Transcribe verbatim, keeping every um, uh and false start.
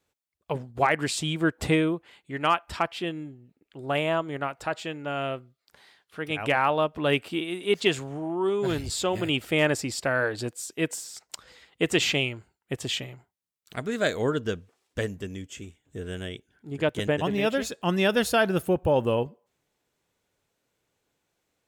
a wide receiver too. You're not touching Lamb. You're not touching uh, friggin' Gallup. Gallup. Like it, it just ruins so yeah. many fantasy stars. It's it's it's a shame. It's a shame. I believe I ordered the Ben DiNucci the other night. You got the Ben on the other on the other side of the football though.